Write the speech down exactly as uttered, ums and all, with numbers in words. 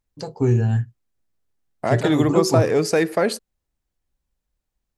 muita coisa, né? Ah, Você tá aquele no grupo eu grupo? saí, eu saí faz